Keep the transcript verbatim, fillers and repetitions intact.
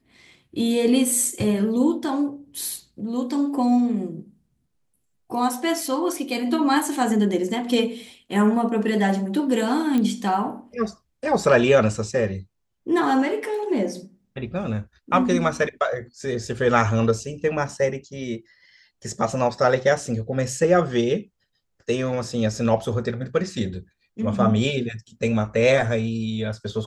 E eles é, lutam, lutam com, com as pessoas que querem tomar essa fazenda deles, né? Porque é uma propriedade muito grande e tal. É aus- é australiana essa série? Não, é americano mesmo. Americana? Ah, porque tem uma Uhum. série, pa- você você foi narrando assim, tem uma série que, que se passa na Austrália que é assim, que eu comecei a ver, tem um, assim, a sinopse, o roteiro muito parecido. De uma Uhum. família que tem uma terra e as pessoas